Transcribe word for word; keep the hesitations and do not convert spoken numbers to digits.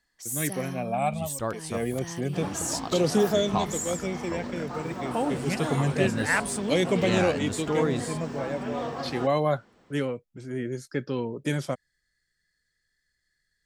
No, y ponen alarma porque sí ha habido accidentes. Pero sí, esa vez me tocó hacer ese viaje de ferry que, oh, que justo yeah, comentas. Oye, compañero, yeah, ¿y tú qué estás haciendo por allá por Chihuahua? Digo, dices que tú tienes familia.